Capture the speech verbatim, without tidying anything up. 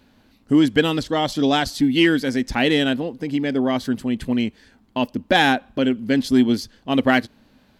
who has been on this roster the last two years as a tight end. I don't think he made the roster in twenty twenty off the bat, but eventually was on the practice